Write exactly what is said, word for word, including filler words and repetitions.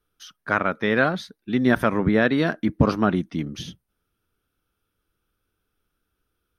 carreteres, línia ferroviària i ports marítims.